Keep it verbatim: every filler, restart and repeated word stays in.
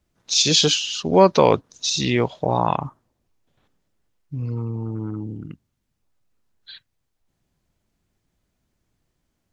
其实说到计划，嗯，